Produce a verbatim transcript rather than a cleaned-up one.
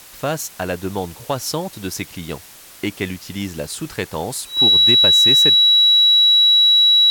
face à la demande croissante de ses clients et qu'elle utilise la sous-traitance pour dépasser cette